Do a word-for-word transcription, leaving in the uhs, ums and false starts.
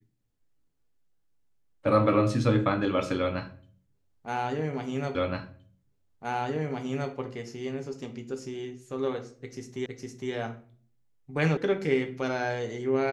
Perdón, perdón, sí soy fan del Barcelona. Ah, yo me imagino, Barcelona. ah, yo me imagino, porque sí, en esos tiempitos sí, solo es- existía, existía. Bueno, creo que para igual